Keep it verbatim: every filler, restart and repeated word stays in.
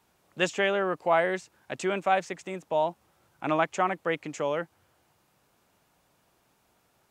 This trailer requires a two and five sixteenths ball, an electronic brake controller,